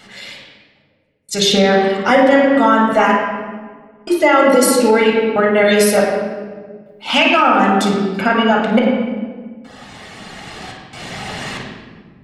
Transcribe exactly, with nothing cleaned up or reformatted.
To share, I've never gone that. We found this story ordinary, so hang on to coming up next.